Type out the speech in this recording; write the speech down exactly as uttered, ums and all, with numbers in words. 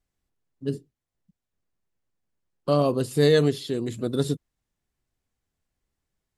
بس اه بس هي مش مش مدرسة.